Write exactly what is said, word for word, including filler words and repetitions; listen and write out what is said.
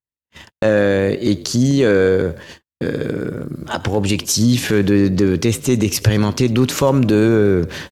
euh, et qui euh, euh, a pour objectif de, de tester, d'expérimenter d'autres formes de